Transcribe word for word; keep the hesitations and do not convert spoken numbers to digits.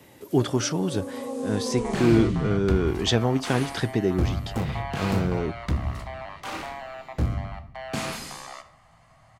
Autre chose, euh, c'est que euh, j'avais envie de faire un livre très pédagogique. Euh,